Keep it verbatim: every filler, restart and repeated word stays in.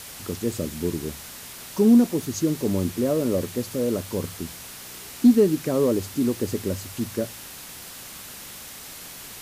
de Salzburgo, con una posición como empleado en la orquesta de la corte y dedicado al estilo que se clasifica